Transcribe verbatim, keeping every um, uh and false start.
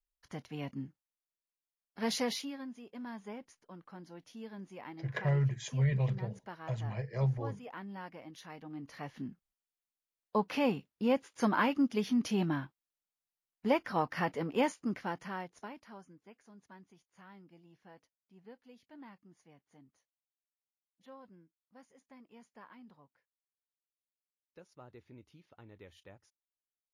werden. Recherchieren Sie immer selbst und konsultieren Sie einen qualifizierten Finanzberater, bevor Sie Anlageentscheidungen treffen. Okay, jetzt zum eigentlichen Thema. BlackRock hat im ersten Quartal zweitausendsechsundzwanzig Zahlen geliefert, die wirklich bemerkenswert sind. Jordan, was ist dein erster Eindruck? Das war definitiv einer der stärksten